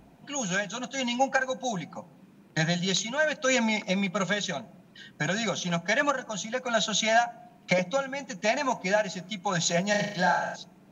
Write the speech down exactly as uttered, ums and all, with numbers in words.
Incluso, ¿eh? Yo no estoy en ningún cargo público. Desde el diecinueve estoy en mi, en mi profesión. Pero digo, si nos queremos reconciliar con la sociedad, gestualmente tenemos que dar ese tipo de señales claras.